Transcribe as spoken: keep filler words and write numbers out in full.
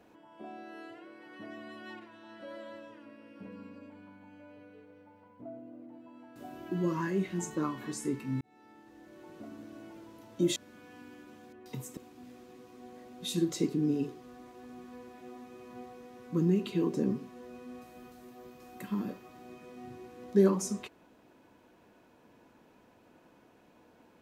Why hast thou forsaken me? You should, it's, you should have taken me. When they killed him, God, they also killed